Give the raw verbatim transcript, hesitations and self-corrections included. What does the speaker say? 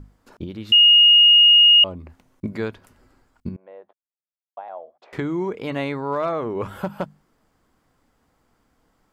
It is done. Good. Mid. Wow. Two in a row.